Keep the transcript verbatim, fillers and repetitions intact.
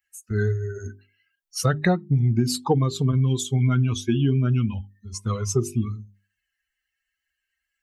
Este, saca un disco más o menos un año sí y un año no. Este, a veces lo,